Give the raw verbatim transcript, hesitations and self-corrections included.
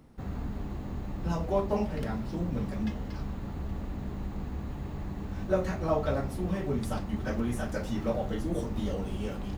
เราก็ต้องพยายามสู้เหมือนกันหมดครับแล้วเรากำลังสู้ให้บริษัทอยู่แต่บริษัทจะถีบเราออกไปสู้คนเดียวนี้อย่างนี้